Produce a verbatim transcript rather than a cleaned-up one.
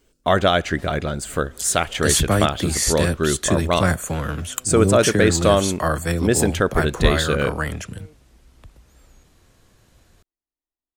our dietary guidelines for saturated Despite fat as a broad group are wrong. Platforms, so it's either based on misinterpreted data arrangement.